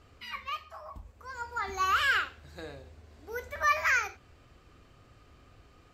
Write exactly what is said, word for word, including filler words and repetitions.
मैं तुमको बोला